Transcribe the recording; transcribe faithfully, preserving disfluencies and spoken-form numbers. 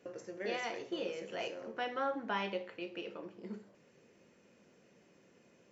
Yeah, he is like my mum buy the from him.